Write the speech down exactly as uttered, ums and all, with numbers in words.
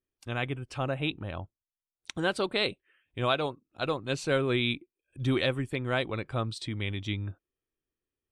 and I get a ton of hate mail, and that's okay. You know, I don't I don't necessarily do everything right when it comes to managing